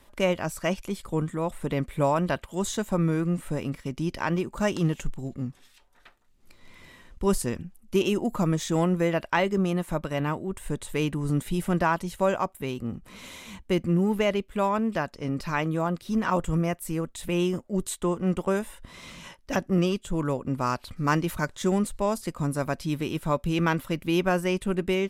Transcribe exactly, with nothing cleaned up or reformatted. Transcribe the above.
gilt als rechtlich Grundlage für den Plan, das russische Vermögen für einen Kredit an die Ukraine zu brauchen. Brüssel. Die E U-Kommission will das allgemeine Verbrennerut für zweitausendfünfunddreißig wohl abwägen. Bis nu wär die Plan, dat in tein Jahren kein Auto mehr C O zwei utstoten dröf, dat netto loten wart. Man die Fraktionsboss, die konservative E V P Manfred Weber, seht to de Bild,